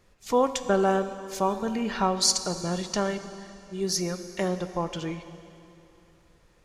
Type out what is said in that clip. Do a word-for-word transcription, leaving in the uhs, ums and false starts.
Fort Belan formerly housed a maritime museum and a pottery.